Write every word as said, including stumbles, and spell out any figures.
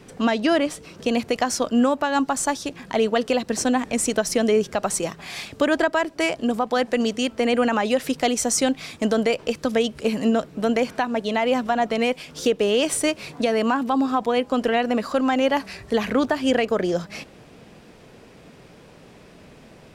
mayores, que en este caso no pagan pasaje, al igual que las personas en situación de discapacidad. Por otra parte, nos va a poder permitir tener una mayor fiscalización en donde, estos donde estas maquinarias van a tener G P S y además vamos a poder controlar de mejor manera las rutas y recorridos.